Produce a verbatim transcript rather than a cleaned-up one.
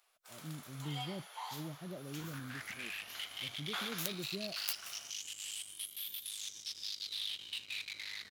بالظبط، هو حاجه قليله من ديث نوت، بس ديث نوت برضه فيها